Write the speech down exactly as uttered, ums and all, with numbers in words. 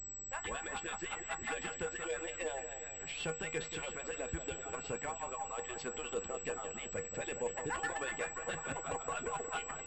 Ouais, mais je te dis, je voulais juste te dire, René, euh, je suis certain que si tu refaisais la pub de Courant Soccer, on encaissait tous de trente à quarante livres, fait qu'il fallait pas. C'est trop convaincant.